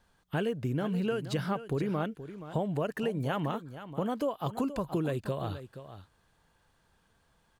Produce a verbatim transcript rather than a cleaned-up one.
ᱟᱞᱮ ᱫᱤᱱᱟᱹᱢ ᱦᱤᱞᱳᱜ ᱡᱟᱦᱟᱸ ᱯᱚᱨᱤᱢᱟᱱ ᱦᱳᱢᱣᱟᱨᱠ ᱞᱮ ᱧᱟᱢᱟ ᱚᱱᱟ ᱫᱚ ᱟᱹᱠᱩᱞ ᱯᱟᱹᱠᱩᱞ ᱟᱹᱭᱠᱟᱹᱜᱼᱟ ᱾